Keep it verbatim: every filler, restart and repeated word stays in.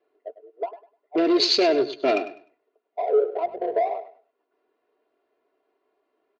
Very satisfied.